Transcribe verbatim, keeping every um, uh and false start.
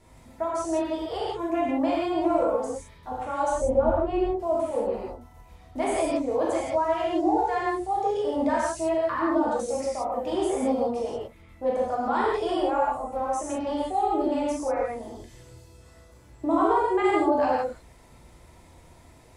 approximately eight hundred million euros across the European portfolio. This includes acquiring more than forty industrial and logistics properties in the U K, with a combined area of approximately four million square feet. Mohammed Mahmoud Al